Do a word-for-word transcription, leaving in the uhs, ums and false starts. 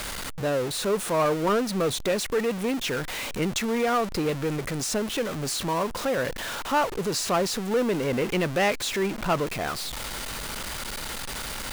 though so far one's most desperate adventure into reality had been the consumption of a small claret, hot with a slice of lemon in it, in a backstreet public house.